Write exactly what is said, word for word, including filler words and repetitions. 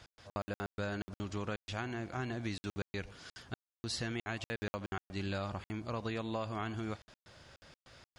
قال أنبأنا ابن جريج عن أبي الزبير أنه سمع جابر بن عبد الله رضي الله عنه